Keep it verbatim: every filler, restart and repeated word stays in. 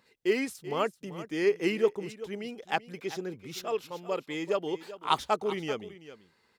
এই স্মার্ট টিভিতে এইরকম স্ট্রিমিং অ্যাপ্লিকেশনের বিশাল সম্ভার পেয়ে যাবো আশা করিনি আমি!